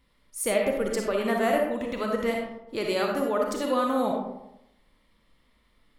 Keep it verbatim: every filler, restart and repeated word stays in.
சேட்டை பிடிச்ச பையனை வேற கூட்டிட்டு வந்துட்டேன், எதையாவது உடைச்சிடுவானோ?